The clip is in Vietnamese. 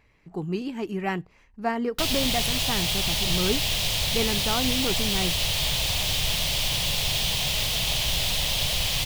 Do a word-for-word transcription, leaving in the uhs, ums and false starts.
của Mỹ hay Iran và liệu các bên đã sẵn sàng cho thỏa thuận mới. Để làm rõ những nội dung này,